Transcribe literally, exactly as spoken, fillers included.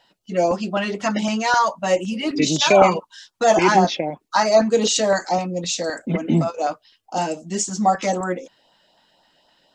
you know, he wanted to come hang out, but he didn't, didn't show. show. But didn't I, show. I am going to share. I am going to share one photo of this is Mark Edward.